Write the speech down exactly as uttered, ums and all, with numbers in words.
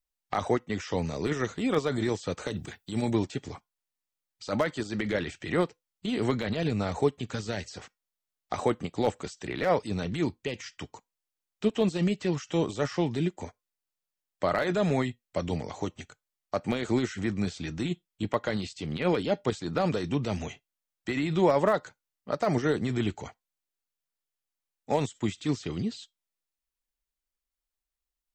Охотник шел на лыжах и разогрелся от ходьбы, ему было тепло. Собаки забегали вперед и выгоняли на охотника зайцев. Охотник ловко стрелял и набил пять штук. Тут он заметил, что зашел далеко. «Пора и домой», — подумал охотник. «От моих лыж видны следы, и пока не стемнело, я по следам дойду домой. Перейду овраг, а там уже недалеко». Он спустился вниз